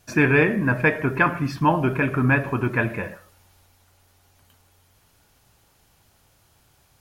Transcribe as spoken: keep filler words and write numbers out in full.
Ces raies n'affectent qu'un plissement de quelques mètres de calcaire.